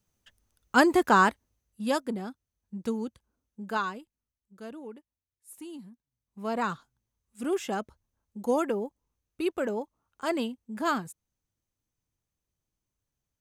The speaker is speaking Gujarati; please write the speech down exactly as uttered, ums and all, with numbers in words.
અંધકાર, યજ્ઞ, ધૂત, ગાય, ગરૂડ, સિંહ, વરાહ, વૃષભ, ઘોડો, પીપળો અને ઘાસ.